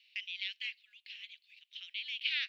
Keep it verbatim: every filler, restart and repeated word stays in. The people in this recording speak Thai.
อันนี้แล้วแต่คุณลูกค้าเดี๋ยวคุยกับเขาได้เลยค่ะ